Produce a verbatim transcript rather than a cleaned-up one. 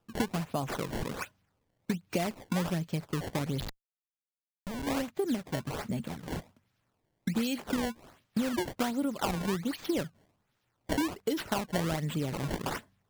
çok asfaltlı olur. Dikkat, nezaket gösterir. Hayatın mətlabisine geldi. Deyir ki, Yıldız Bağırov arzu edir ki, siz öz xatirələrinizi yazasınız.